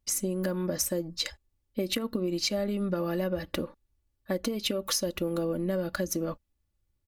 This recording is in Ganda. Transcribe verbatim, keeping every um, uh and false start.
bisingamu basajja. Ekyokubiri kyalimu bawala bato, ate ekyokusatu nga bonna bakazi bakulu.